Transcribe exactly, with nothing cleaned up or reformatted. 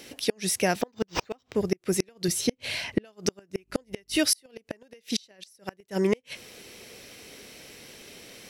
qui ont jusqu'à vendredi soir pour déposer leur dossier. L'ordre des candidatures sur les panneaux d'affichage sera déterminé